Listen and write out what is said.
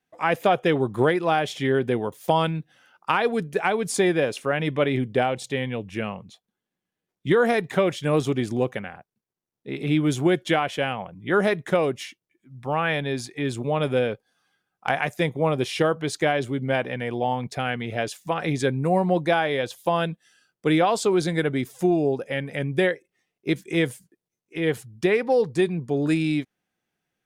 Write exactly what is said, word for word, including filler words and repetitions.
I thought they were great last year. They were fun. I would I would say this for anybody who doubts Daniel Jones. Your head coach knows what he's looking at. He was with Josh Allen. Your head coach, Brian, is is one of the, I, I think, one of the sharpest guys we've met in a long time. He has fun. He's a normal guy. He has fun, but he also isn't going to be fooled. And and there, if if if Daboll didn't believe